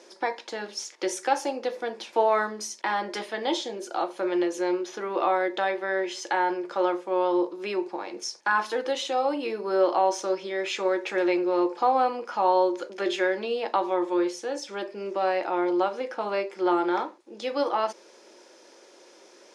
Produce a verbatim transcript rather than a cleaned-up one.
perspectives, discussing different forms and definitions of feminism through our diverse and colorful viewpoints. After the show, you will also hear a short trilingual poem called The Journey of Our Voices, written by our lovely colleague Lana. You will also